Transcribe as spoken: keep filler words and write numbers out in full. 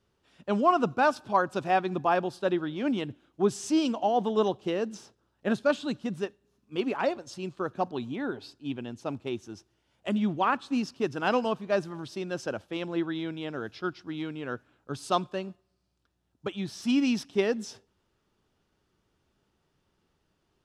And one of the best parts of having the Bible study reunion was seeing all the little kids, and especially kids that maybe I haven't seen for a couple of years, even in some cases. And you watch these kids, and I don't know if you guys have ever seen this at a family reunion or a church reunion or, or something, but you see these kids,